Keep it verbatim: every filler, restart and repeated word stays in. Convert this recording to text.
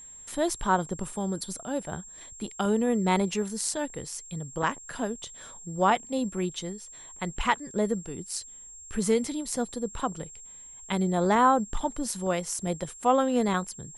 First part of the performance was over, the owner and manager of the circus, in a black coat, white knee breeches, and patent leather boots, presented himself to the public, and in a loud, pompous voice made the following announcement.